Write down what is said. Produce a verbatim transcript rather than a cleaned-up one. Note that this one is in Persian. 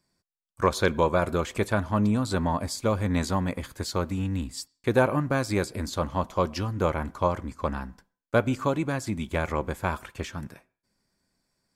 راسل باور داشت که تنها نیاز ما اصلاح نظام اقتصادی نیست که در آن بعضی از انسانها تا جان دارند کار می کنند و بیکاری بعضی دیگر را به فقر کشانده.